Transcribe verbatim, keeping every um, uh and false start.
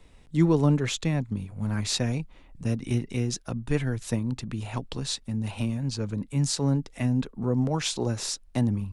You will understand me when I say that it is a bitter thing to be helpless in the hands of an insolent and remorseless enemy.